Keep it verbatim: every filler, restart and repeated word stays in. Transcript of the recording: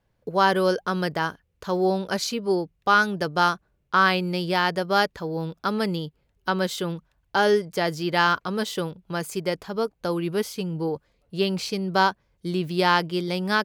ꯋꯥꯔꯣꯜ ꯑꯃꯗ ꯊꯧꯑꯣꯡ ꯑꯁꯤꯕꯨ ꯄꯥꯡꯗꯕ ꯑꯥꯏꯟꯅ ꯌꯥꯗꯕ ꯊꯧꯑꯣꯡ ꯑꯃꯅꯤ ꯑꯃꯁꯨꯡ ꯑꯜ ꯖꯖꯤꯔꯥ ꯑꯃꯁꯨꯡ ꯃꯁꯤꯗ ꯊꯕꯛ ꯇꯧꯔꯤꯕꯁꯤꯡꯕꯨ ꯌꯦꯡꯁꯤꯟꯕ ꯂꯤꯕ꯭ꯌꯥꯒꯤ ꯂꯩꯉꯥꯛ